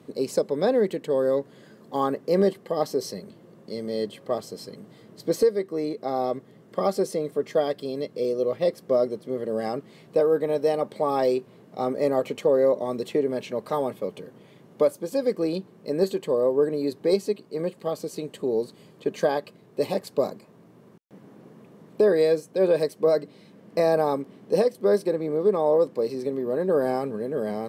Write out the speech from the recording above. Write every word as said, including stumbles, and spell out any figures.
a supplementary tutorial on image processing. Image processing. Specifically, um, processing for tracking a little hex bug that's moving around that we're going to then apply um, in our tutorial on the two-dimensional Kalman filter. But specifically, in this tutorial, we're going to use basic image processing tools to track the hex bug. There he is. There's a hex bug. And um, the hex bug is going to be moving all over the place. He's going to be running around, running around.